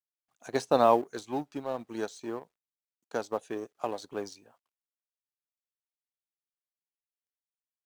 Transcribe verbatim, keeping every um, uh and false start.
Aquesta nau és l'última ampliació que es va fer a l'església.